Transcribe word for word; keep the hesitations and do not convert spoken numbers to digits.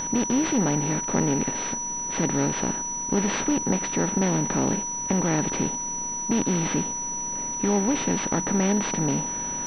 "Be easy, Mynheer Cornelius," said Rosa, with a sweet mixture of melancholy and gravity. "Be easy. Your wishes are commands to me.